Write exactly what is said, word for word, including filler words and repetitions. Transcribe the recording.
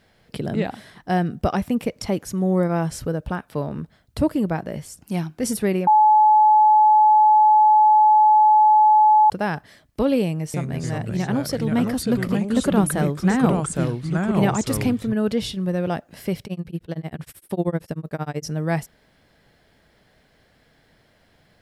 curriculum. Yeah. Um, but I think it takes more of us with a platform talking about this. Yeah. This is really to that. Bullying is something that, you know, and also it'll yeah, make us look at look at ourselves now. Look at ourselves now. You know, I just came from an audition where there were like fifteen people in it and four of them were guys and the rest